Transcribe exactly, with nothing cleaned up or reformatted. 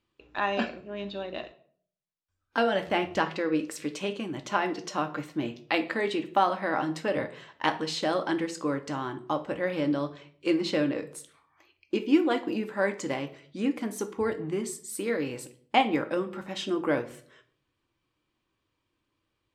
I really enjoyed it. I want to thank Doctor Weeks for taking the time to talk with me. I encourage you to follow her on Twitter at Lachelle underscore Dawn. I'll put her handle in the show notes. If you like what you've heard today, you can support this series and your own professional growth